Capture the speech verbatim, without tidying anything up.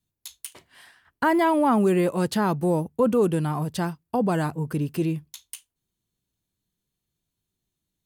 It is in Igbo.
Anyanwụ a nwere ọcha abụọ, odo odo na ọcha, ọ gbara okirikiri.